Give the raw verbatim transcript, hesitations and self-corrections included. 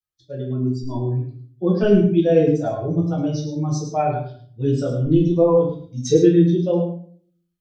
Palengwa metsimaholo, o tla ipelaetsa ho motsamaisi wa masepala ho etsa bonnete ba hore ditshebeletso tsa